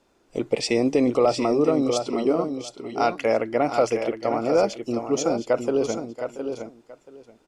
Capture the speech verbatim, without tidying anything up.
El presidente Nicolás Maduro instruyó a crear granjas de criptomonedas, incluso en cárceles.